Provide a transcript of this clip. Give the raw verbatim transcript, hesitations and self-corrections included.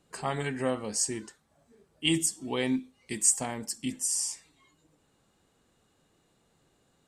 Camel driver said, "Eat when it's time to eat."